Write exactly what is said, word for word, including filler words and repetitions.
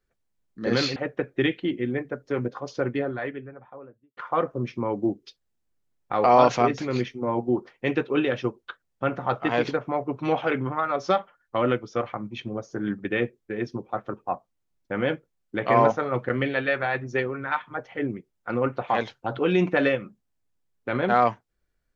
تمام. ماشي. الحته التريكي اللي انت بت- بتخسر بيها اللعيب، اللي انا بحاول اديك حرف مش موجود او اه حرف اسم فهمتك. مش موجود، انت تقول لي اشك. فانت حطيتني حلو. كده في موقف محرج بمعنى صح. هقول لك بصراحه مفيش ممثل بدايه اسمه بحرف الحاء. تمام. لكن اه مثلا لو كملنا اللعبه عادي زي قلنا احمد حلمي، انا قلت حرف، حلو. هتقول لي انت لام. تمام. اه